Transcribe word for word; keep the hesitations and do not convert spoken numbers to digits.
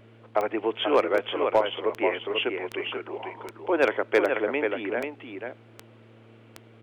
alla devozione verso l'Apostolo Pietro sepolto in quel luogo. Poi nella Cappella Clementina